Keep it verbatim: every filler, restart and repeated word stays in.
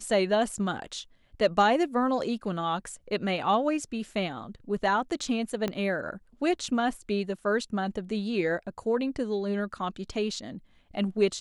say thus much, that by the vernal equinox it may always be found, without the chance of an error, which must be the first month of the year according to the lunar computation, and which